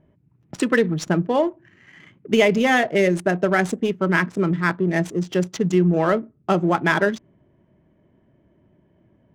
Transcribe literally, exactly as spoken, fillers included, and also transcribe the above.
super duper simple. The idea is that the recipe for maximum happiness is just to do more of, of what matters